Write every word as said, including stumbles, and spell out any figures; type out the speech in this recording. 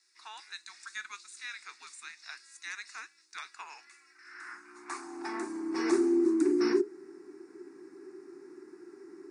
Call and don't forget about the ScanNCut website at scan and cut dot com.